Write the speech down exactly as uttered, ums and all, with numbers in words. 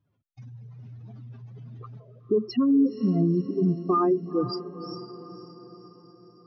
Your tongue ends in five bristles.